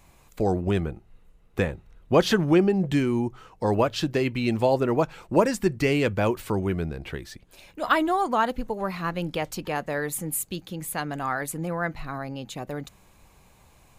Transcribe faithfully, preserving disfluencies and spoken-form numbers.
for women then? What should women do, or what should they be involved in, or what what is the day about for women then, Tracy? No, I know a lot of people were having get-togethers and speaking seminars, and they were empowering each other.